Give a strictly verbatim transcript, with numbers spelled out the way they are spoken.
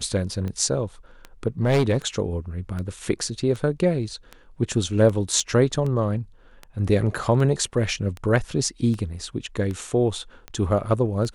circumstance in itself, but made extraordinary by the fixity of her gaze, which was levelled straight on mine, and the uncommon expression of breathless eagerness which gave force to her otherwise